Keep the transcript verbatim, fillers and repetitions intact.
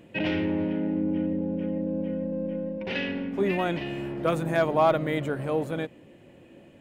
Cleveland doesn't have a lot of major hills in it.